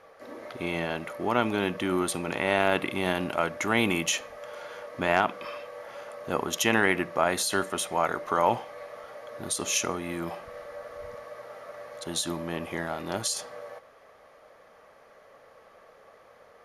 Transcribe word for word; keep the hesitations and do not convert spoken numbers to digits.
And what I'm going to do is I'm going to add in a drainage map that was generated by Surface Water Pro. This will show you, to zoom in here on this.